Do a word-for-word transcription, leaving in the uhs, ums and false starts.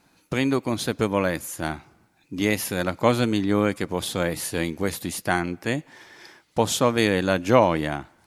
prendo consapevolezza di essere la cosa migliore che posso essere in questo istante, posso avere la gioia